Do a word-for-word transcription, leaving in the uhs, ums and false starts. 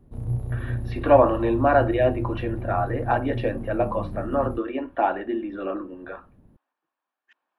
Si trovano nel Mar Adriatico centrale, adiacenti alla costa nord-orientale dell'Isola Lunga.